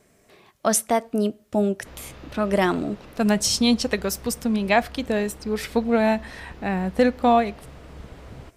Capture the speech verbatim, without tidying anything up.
Ostatni punkt programu. To naciśnięcie tego spustu migawki to jest już w ogóle e, tylko jak